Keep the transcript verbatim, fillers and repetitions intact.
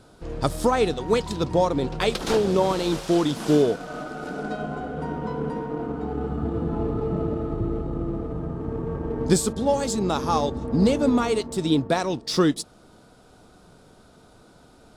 A freighter that went to the bottom in April nineteen forty-four. The supplies in the hull never made it to the embattled troops.